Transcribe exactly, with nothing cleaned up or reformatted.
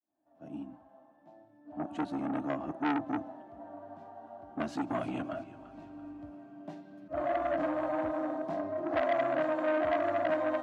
و این معجزه نگاه او بود و زیبایی من.